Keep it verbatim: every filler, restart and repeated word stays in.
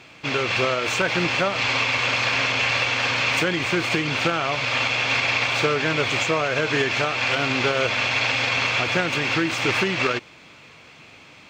End of uh, second cut. It's only fifteen thou, so we're going to have to try a heavier cut, and uh, I can't increase the feed rate.